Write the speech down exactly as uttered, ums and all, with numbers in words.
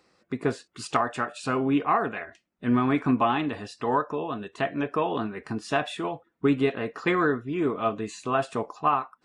because Star Chart, so we are there. And when we combine the historical and the technical and the conceptual, we get a clearer view of the celestial clock